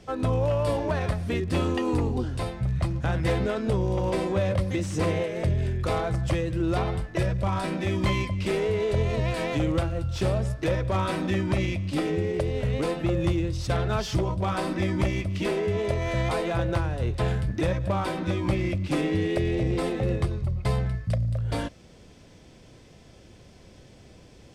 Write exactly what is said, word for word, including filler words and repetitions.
I know what we do, and them don't know what we say. Cause dreadlock dep on the wicked, the righteous dep on the wicked. Revelation a show up on the wicked, I and I dep on the wicked.